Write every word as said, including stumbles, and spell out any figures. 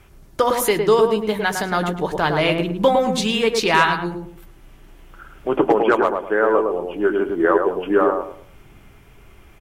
torcedor do Internacional de Porto Alegre. Bom dia, Thiago. Muito bom dia, Marcela. Bom dia, Gesiel. Bom dia